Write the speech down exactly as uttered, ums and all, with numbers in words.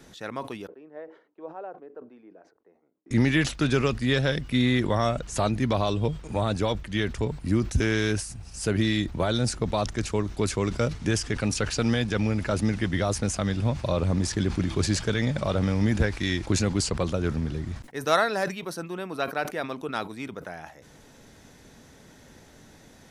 शर्मा को यकीन है कि वो हालात में तब्दीली ला सकते हैं। इमीडिएट तो जरूरत यह है कि वहाँ शांति बहाल हो, वहाँ जॉब क्रिएट हो, यूथ सभी वायलेंस को बात के छोड़ को छोड़कर देश के कंस्ट्रक्शन में, जम्मू एंड कश्मीर के विकास में शामिल हो, और हम इसके लिए पूरी कोशिश करेंगे और हमें उम्मीद है कि कुछ न कुछ सफलता जरूर मिलेगी। इस दौरान लहदगी पसंदों ने मुज़ाकरात के अमल को नागुज़ीर बताया है।